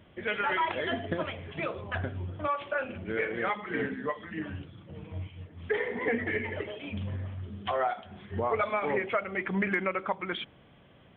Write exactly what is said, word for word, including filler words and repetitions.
He said, Phil, not stand there. I believe you. I believe you. All right. Well, I'm out here trying to make a million on a couple of.